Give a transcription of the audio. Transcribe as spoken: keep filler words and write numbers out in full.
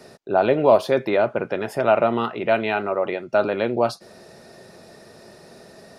La lengua osetia pertenece a la rama irania nororiental de lenguas